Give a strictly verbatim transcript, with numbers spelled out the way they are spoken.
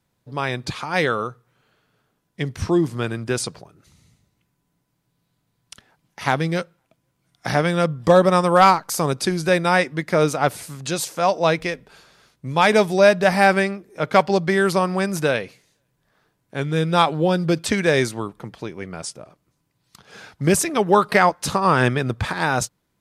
my entire improvement in discipline. Having a having a bourbon on the rocks on a Tuesday night because I f- just felt like it might have led to having a couple of beers on Wednesday. And then not one but two days were completely messed up. Missing a workout time in the past